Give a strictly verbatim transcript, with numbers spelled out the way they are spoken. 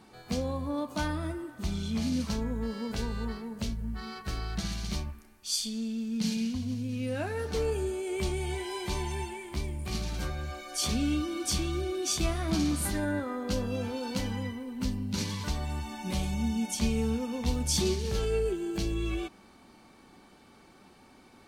河畔银红，喜儿归，轻轻相送，美酒情。